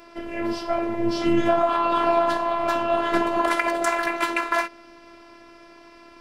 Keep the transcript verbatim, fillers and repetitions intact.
Euskal Musika.